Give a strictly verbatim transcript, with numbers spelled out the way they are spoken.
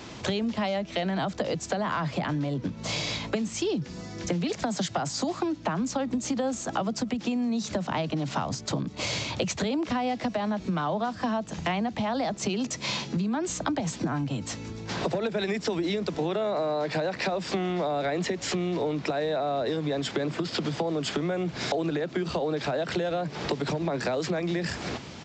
Drehkajakrennen auf der Ötztaler Arche anmelden. Wenn Sie den Wildwasserspaß suchen, dann sollten Sie das aber zu Beginn nicht auf eigene Faust tun. Extremkajaker Bernhard Mauracher hat Rainer Perle erzählt, wie man es am besten angeht. Auf alle Fälle nicht so wie ich und der Bruder, äh, Kajak kaufen, äh, reinsetzen und gleich äh, irgendwie einen schweren Fluss zu befahren und schwimmen. Ohne Lehrbücher, ohne Kajaklehrer, da bekommt man Grausen eigentlich.